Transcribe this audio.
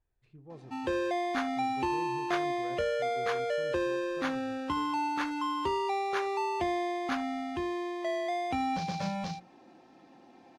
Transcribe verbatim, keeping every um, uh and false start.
He was afraid, and within his own breast he was in some sort proud